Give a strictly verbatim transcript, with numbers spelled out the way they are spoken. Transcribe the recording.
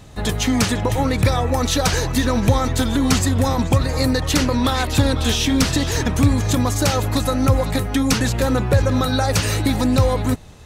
To choose it, but only got one shot. Didn't want to lose it. One bullet in the chamber, my turn to shoot it and prove to myself, cause I know I could do this. Gonna better my life, even though I've been